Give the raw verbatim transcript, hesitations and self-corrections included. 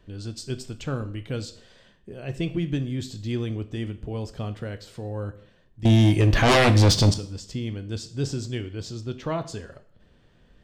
Is it's it's the term, because I think we've been used to dealing with David Poile's contracts for the entire existence of this team, and this this is new. This is the Trotz era.